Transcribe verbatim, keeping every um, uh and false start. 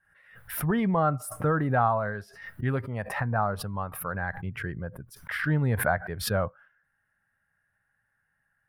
Three months, thirty dollars. You're looking at ten dollars a month for an acne treatment that's extremely effective. So